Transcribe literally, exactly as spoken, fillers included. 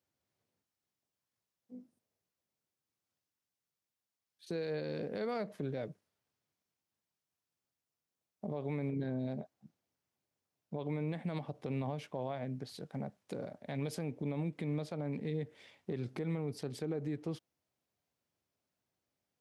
بس آه، ايه رأيك في اللعبة؟ رغم ان رغم ان احنا ما حطيناهاش قواعد، بس كانت آه، يعني مثلا كنا ممكن مثلا ايه الكلمة المتسلسلة دي